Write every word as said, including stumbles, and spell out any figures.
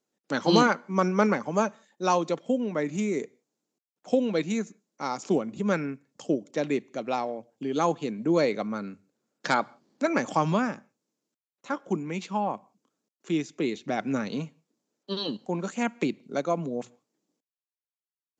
หมายความว่ามันมันหมายความว่าเราจะพุ่งไปที่พุ่งไปที่อ่าส่วนที่มันถูกจริตกับเราหรือเราเห็นด้วยกับมันครับนั่นหมายความว่าถ้าคุณไม่ชอบ free speech แบบไหนคุณก็แค่ปิดแล้วก็ move